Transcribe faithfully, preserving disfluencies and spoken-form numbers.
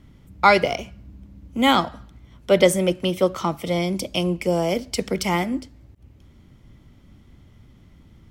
Are they? No. But does it make me feel confident and good to pretend?